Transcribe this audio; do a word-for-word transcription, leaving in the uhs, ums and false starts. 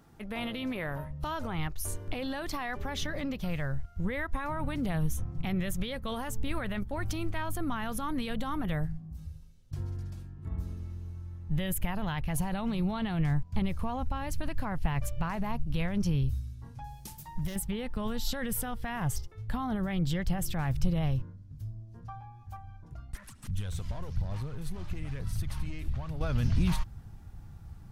vanity mirror, fog lamps, a low tire pressure indicator, rear power windows, and this vehicle has fewer than fourteen thousand miles on the odometer. This Cadillac has had only one owner, and it qualifies for the Carfax buyback guarantee. This vehicle is sure to sell fast. Call and arrange your test drive today. Jessup Auto Plaza is located at sixty-eight one eleven East